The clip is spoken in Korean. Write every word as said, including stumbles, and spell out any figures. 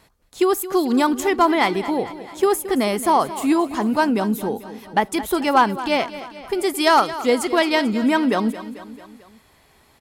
키오스크 운영 출범을 알리고 키오스크 내에서 주요 관광 명소, 맛집 소개와 함께 퀸즈 지역 재즈 관련 유명 명소